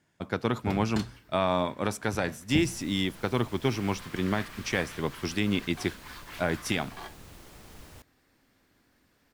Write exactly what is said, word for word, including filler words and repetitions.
о которых мы можем э, рассказать здесь и в которых вы тоже можете принимать участие в обсуждении этих э, тем.